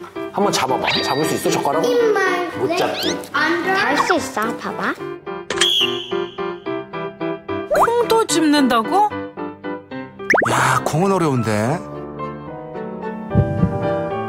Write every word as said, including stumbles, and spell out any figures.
한번 잡아봐. 잡을 수 있어, 젓가락으로? 못 잡지. 할 수 있어, 봐봐. 콩도 집는다고? 야, 콩은 어려운데.